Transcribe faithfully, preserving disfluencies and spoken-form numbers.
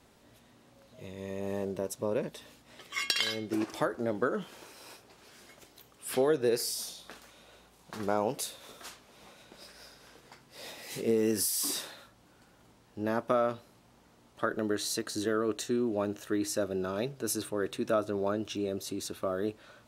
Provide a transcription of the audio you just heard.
And that's about it. And the part number for this mount is Napa part number six zero two one three seven nine. This is for a two thousand one G M C Safari